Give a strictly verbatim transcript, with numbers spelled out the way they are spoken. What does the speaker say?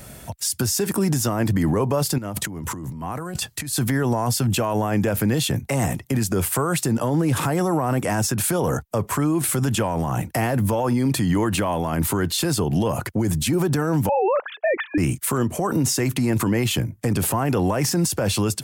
Specifically designed to be robust enough to improve moderate to severe loss of jawline definition. And it is the first and only hyaluronic acid filler approved for the jawline. Add volume to your jawline for a chiseled look with Juvederm Vol- For important safety information and to find a licensed specialist,